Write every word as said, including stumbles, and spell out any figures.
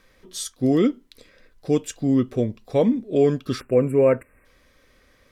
School, codeschool punkt com und gesponsert